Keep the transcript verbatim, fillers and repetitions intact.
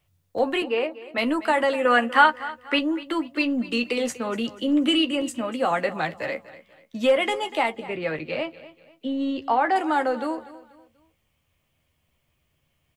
ಒಬ್ರಿಗೆ menu card ಅಲ್ಲಿ ಇರುವಂತ ಪಿನ್ ಟು ಪಿನ್ ಡೀಟೇಲ್ಸ್ ನೋಡಿ ಇಂಗ್ರೀಡಿಯೆಂಟ್ಸ್ ನೋಡಿ ಆರ್ಡರ್ ಮಾಡ್ತಾರೆ. ಎರಡನೇ ಕ್ಯಾಟಗರಿ ಅವರಿಗೆ ಈ ಆರ್ಡರ್ ಮಾಡೋದು